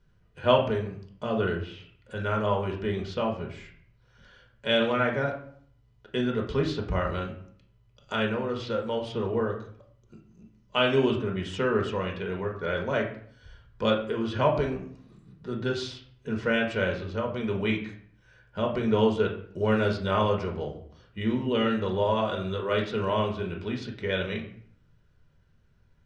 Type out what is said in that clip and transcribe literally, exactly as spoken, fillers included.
helping others and not always being selfish. And when I got into the police department, I noticed that most of the work, I knew it was going to be service-oriented work that I liked, but it was helping the disenfranchised, it was helping the weak, helping those that weren't as knowledgeable. You learn the law and the rights and wrongs in the police academy,